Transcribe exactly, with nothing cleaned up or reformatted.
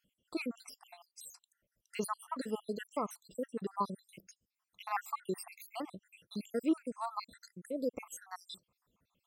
Quelle expérience! Les enfants devaient regarder un spectacle devant une tête. À la fin de chaque scène, il y avait une grand nombre de personnes assises.